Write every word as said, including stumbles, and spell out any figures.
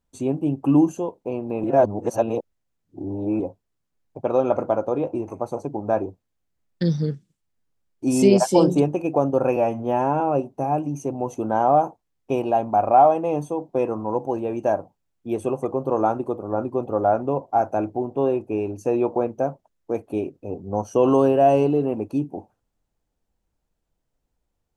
siente incluso en el grado que sale, y, perdón, en la preparatoria y después pasó a secundaria. Ujú. Y Sí, era sí. consciente que cuando regañaba y tal y se emocionaba, que la embarraba en eso, pero no lo podía evitar. Y eso lo fue controlando y controlando y controlando a tal punto de que él se dio cuenta, pues que eh, no solo era él en el equipo.